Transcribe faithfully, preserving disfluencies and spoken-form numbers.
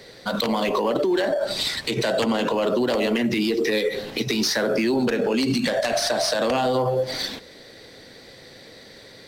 una toma de cobertura. Esta toma de cobertura, obviamente, y este, esta incertidumbre política está exacerbado